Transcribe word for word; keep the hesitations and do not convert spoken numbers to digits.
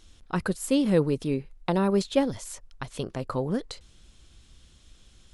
I could see her with you, and I was jealous, I think they call it.